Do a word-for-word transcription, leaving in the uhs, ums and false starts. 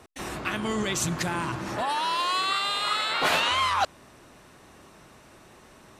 I'm a racing car. Oh!